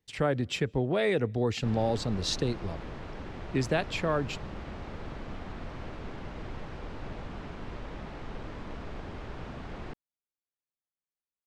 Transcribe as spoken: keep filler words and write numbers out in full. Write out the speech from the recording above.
has tried to chip away at abortion laws on the state level. Is that charge